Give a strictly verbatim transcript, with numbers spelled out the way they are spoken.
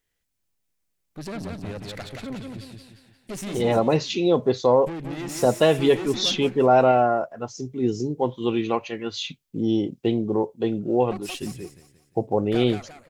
Pois é, mas era, mas tinha, o pessoal. Você até via que os chips lá era, era simplesinho, enquanto os original tinha aqueles chips bem, bem gordos, cheio de componentes.